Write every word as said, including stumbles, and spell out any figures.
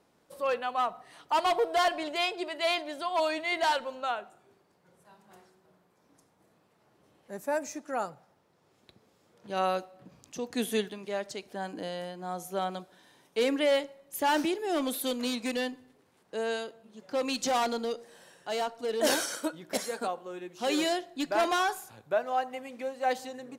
oynamam. Ama bunlar bildiğin gibi değil, bizi oynuyorlar bunlar. Efendim Şükran. Ya çok üzüldüm gerçekten e, Nazlı Hanım. Emre, sen bilmiyor musun Nilgün'ün e, yıkamayacağını, ayaklarını? Yıkayacak abla, öyle bir şey Hayır, yok. yıkamaz. Ben, ben o annemin gözyaşlarının bir